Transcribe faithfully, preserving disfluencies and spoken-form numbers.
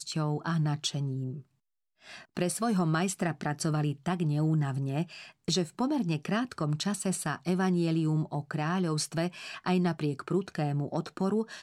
radosťou a nadšením. Pre svojho majstra pracovali tak neúnavne, že v pomerne krátkom čase sa evanjelium o kráľovstve aj napriek prudkému odporu